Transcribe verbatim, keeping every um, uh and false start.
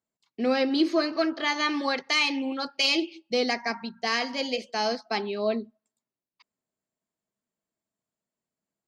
Noemí fue encontrada muerta en un hotel de la capital del estado español.